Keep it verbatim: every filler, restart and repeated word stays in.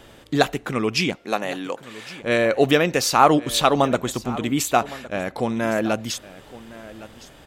la tecnologia, l'anello. La tecnologia. Eh, ovviamente Saru, Saruman da questo punto di vista, eh, con la dis-